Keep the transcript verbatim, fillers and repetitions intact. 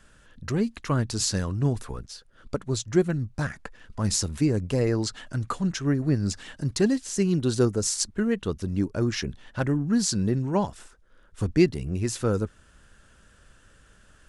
Drake tried to sail northwards, but was driven back by severe gales and contrary winds until it seemed as though the spirit of the new ocean had arisen in wrath, forbidding his further